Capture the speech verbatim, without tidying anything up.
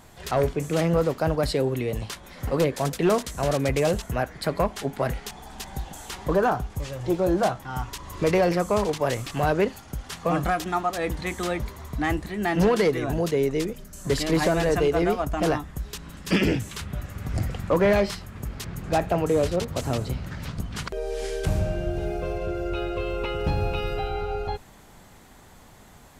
आउ पिंटू भाई दुकान को आसिया भूलिए ओके कंटिलो आमर मेडिकल छक ऊपर ओके दा ठीक कहली दा मेडिकल छक ऊपर Mahavir contract number eight three to eight nine three nine मु दे देबी मु दे देबी डिस्क्रिप्शन रे दे देबी हैला ओके गाइस गाटा मुडी गाइस कथा हो जे